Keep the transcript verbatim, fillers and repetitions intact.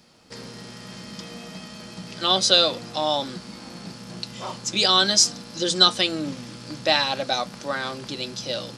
And also, um, to be honest, there's nothing bad about Brown getting killed.